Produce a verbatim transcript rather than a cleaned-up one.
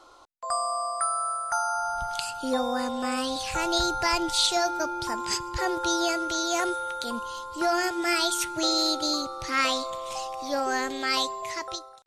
You are my honey bun, sugar plum, pumpy umby umpkin. You're my sweetie pie. You're my cuppy.